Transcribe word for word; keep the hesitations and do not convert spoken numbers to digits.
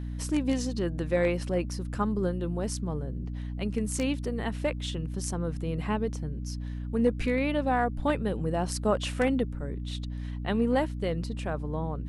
Leslie visited the various lakes of Cumberland and Westmoreland and conceived an affection for some of the inhabitants when the period of our appointment with our Scotch friend approached, and we left them to travel on.